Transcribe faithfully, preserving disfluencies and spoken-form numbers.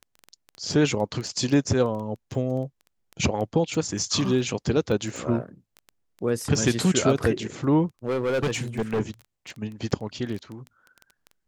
Tu sais, genre un truc stylé, tu sais, un pont. Genre un pont, tu vois, c'est stylé. Genre t'es là, t'as du flow. Ouais, ouais, c'est Après, c'est tout, majestueux. tu vois, t'as Après, du flow. ouais, voilà, Après, t'as tu juste du mènes la flow. vie, tu mènes une vie tranquille et tout.